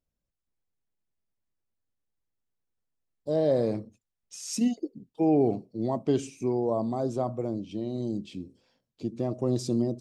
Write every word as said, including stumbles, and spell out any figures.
É, se for uma pessoa mais abrangente, que tenha conhecimento